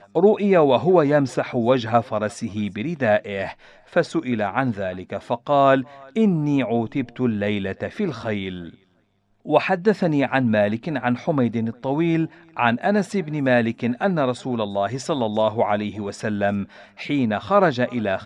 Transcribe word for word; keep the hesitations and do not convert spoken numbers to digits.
رؤي وهو يمسح وجه فرسه بردائه، فسئل عن ذلك فقال: إني عوتبت الليلة في الخيل. وحدثني عن مالك عن حميد الطويل عن أنس بن مالك أن رسول الله صلى الله عليه وسلم حين خرج إلى